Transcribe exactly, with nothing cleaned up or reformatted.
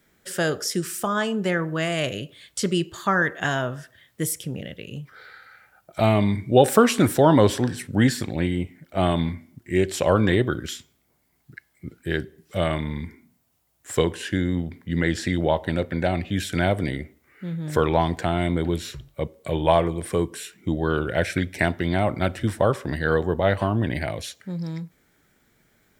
folks who find their way to be part of this community? Um, well, first and foremost, at least recently, um, it's our neighbors. It um, folks who you may see walking up and down Houston Avenue. Mm-hmm. For a long time, it was a, a lot of the folks who were actually camping out not too far from here over by Harmony House. Mm-hmm.